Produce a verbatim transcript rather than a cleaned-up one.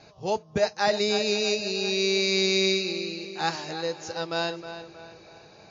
حب علی اهل ثمن